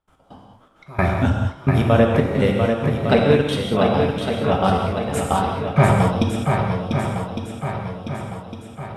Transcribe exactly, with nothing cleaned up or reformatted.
はい、言われてて、言われて、いろいろシフトがいろいろシフトがあるじゃないですか。いつも、いつも、いつも、いつも。